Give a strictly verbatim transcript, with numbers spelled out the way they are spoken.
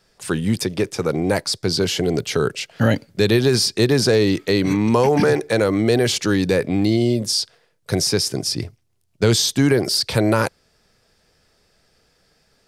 for you to get to the next position in the church. Right. That it is it is a a moment and a ministry that needs consistency. Those students cannot